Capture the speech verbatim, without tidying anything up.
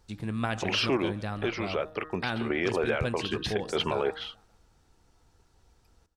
You can imagine el suro és usat per construir la llar dels insectes melers.